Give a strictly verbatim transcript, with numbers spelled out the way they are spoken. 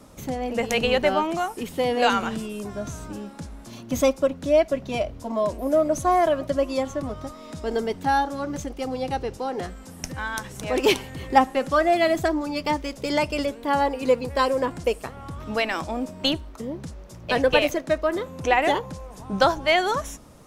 Se ve lindo. Desde que yo te pongo, y se ve lo lindo, sí. ¿Que sabes por qué? Porque como uno no sabe de repente maquillarse mucho, cuando me estaba rubor me sentía muñeca pepona. Ah, sí. Porque las peponas eran esas muñecas de tela que le estaban y le pintaban unas pecas. Bueno, un tip. ¿Mm? ¿Para no que, parecer pepona? Claro. ¿Ya? Dos dedos